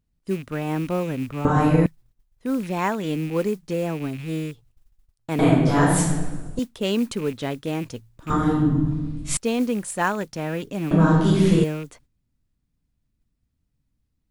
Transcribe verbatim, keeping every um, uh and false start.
through bramble and briar, through valley and wooded dale went he, and at dusk he came to a gigantic pine, standing solitary in a rocky field.